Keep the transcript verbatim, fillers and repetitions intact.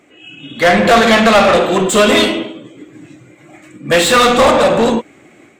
గంటలు గంటలు అక్కడ కూర్చొని మెషిన్లతో డబ్బు